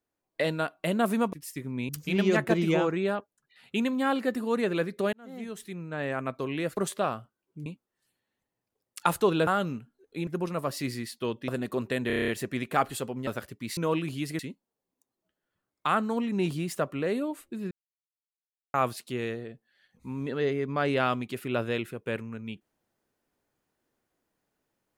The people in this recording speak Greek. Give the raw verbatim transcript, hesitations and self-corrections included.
ένα, ένα βήμα από τη στιγμή δύο, είναι μια τρία. κατηγορία. Είναι μια άλλη κατηγορία. Δηλαδή το ένα δύο ε. στην ε, Ανατολή μπροστά. Mm. Αυτό δηλαδή. Αν είναι, δεν μπορεί να βασίζει το ότι δεν είναι contenders επειδή κάποιο από μια θα χτυπήσει. Είναι όλοι υγιείς για εσύ. Αν όλοι είναι υγιείς στα playoff, Cavs και Μαϊάμι και Φιλαδέλφια παίρνουν νίκη.